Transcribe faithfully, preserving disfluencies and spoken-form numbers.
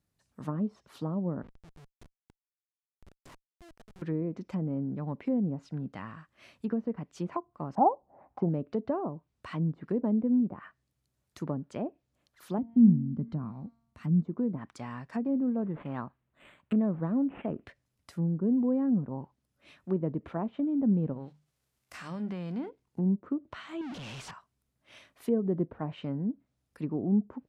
rice flour 를 뜻하는 영어 표현이었습니다. 이것을 같이 섞어서 to make the dough, 반죽을 만듭니다. 두 번째, flatten the dough, 반죽을 납작하게 눌러주세요. in a round shape, 둥근 모양으로 with a depression in the middle, 가운데에는 움푹 파이게 해서 fill the depression, 그리고 움푹